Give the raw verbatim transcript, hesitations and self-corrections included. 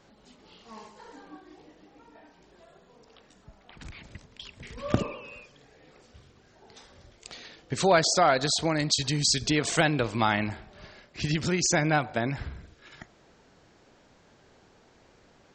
Before I start, I just want to introduce a dear friend of mine. Could you please stand up, Ben?